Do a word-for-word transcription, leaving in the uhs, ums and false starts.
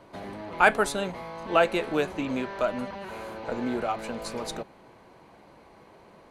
I personally like it with the mute button, or the mute option, so let's go.